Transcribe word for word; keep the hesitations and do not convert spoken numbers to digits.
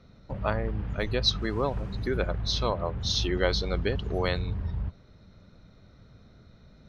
I I guess we will have to do that. So I'll see you guys in a bit when